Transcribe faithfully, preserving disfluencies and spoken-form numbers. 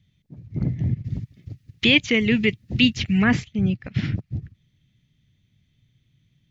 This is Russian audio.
Петя любит пить Масленников.